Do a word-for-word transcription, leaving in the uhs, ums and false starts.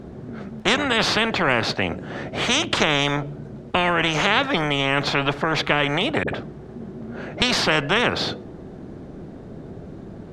Isn't this interesting? He came already having the answer the first guy needed. He said this: